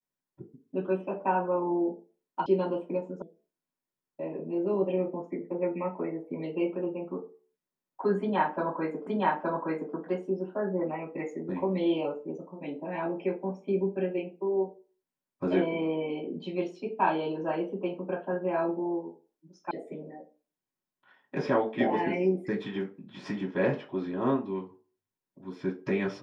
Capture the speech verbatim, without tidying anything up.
Depois que acaba o a rotina das crianças, eh, vez ou outra eu consigo fazer alguma coisa, assim, mas aí, por exemplo, cozinhar, que é uma coisa cozinhar, que é uma coisa que eu preciso fazer, né, eu preciso Sim. comer, elas precisam comer, então é algo que eu consigo, por exemplo, Fazer com eh, diversificar, e aí usar esse tempo pra fazer algo buscar assim, né. É assim, algo que você se Mas sente di se diverte cozinhando? Você tem essa